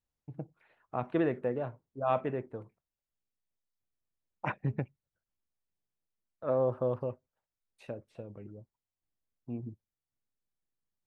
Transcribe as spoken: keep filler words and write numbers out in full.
आपके भी देखते हैं क्या, या आप ही देखते हो? ओहो हो। अच्छा अच्छा, बढ़िया। हम्म।